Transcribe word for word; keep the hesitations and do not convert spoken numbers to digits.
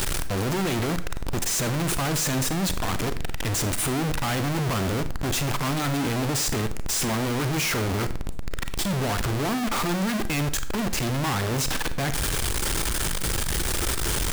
A little later, with seventy-five cents in his pocket and some food tied in a bundle, which he hung on the end of a stick slung over his shoulder, he walked one hundred twenty miles back